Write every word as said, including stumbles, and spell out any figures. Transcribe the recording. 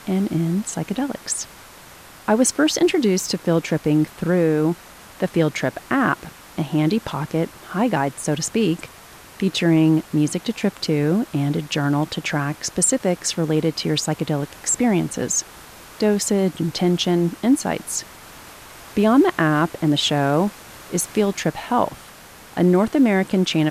and in psychedelics. I was first introduced to field tripping through the Field Trip app, a handy pocket high guide, so to speak, featuring music to trip to and a journal to track specifics related to your psychedelic experiences, dosage, intention, insights. Beyond the app and the show is Field Trip Health, a North American chain